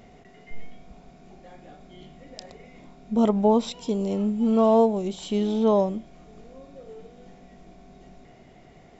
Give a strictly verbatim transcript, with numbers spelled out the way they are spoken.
барбоскины новый сезон